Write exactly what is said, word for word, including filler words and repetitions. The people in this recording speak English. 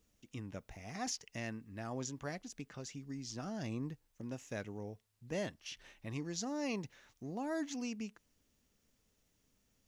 in the past and now is in practice because he resigned from the federal bench. And he resigned largely because